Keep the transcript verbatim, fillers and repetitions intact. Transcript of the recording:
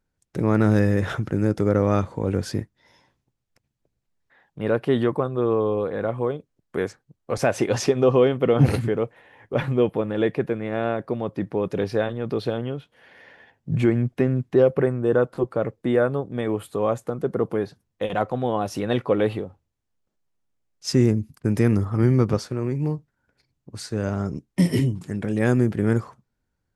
Tengo ganas de aprender a tocar bajo o algo así. Mira que yo cuando era joven, pues, o sea, sigo siendo joven, pero me refiero cuando ponele que tenía como tipo trece años, doce años, yo intenté aprender a tocar piano, me gustó bastante, pero pues era como así en el colegio. Sí, te entiendo. A mí me pasó lo mismo. O sea, en realidad mi primer, jo-